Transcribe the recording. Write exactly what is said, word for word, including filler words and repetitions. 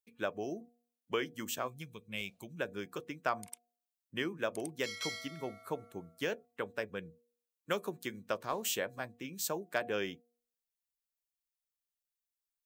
là bố, bởi dù sao nhân vật này cũng là người có tiếng tăm. Nếu là bố danh không chính ngôn không thuận chết trong tay mình, nói không chừng Tào Tháo sẽ mang tiếng xấu cả đời.